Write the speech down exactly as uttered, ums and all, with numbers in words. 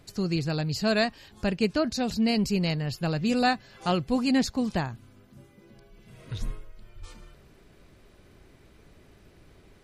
estudis de l'emissora perquè tots els nens i nenes de la vila el puguin escoltar.